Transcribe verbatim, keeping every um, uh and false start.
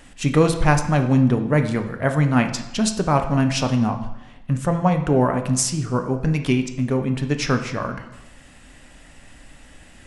She goes past my window regular every night, just about when I'm shutting up, and from my door I can see her open the gate and go into the churchyard.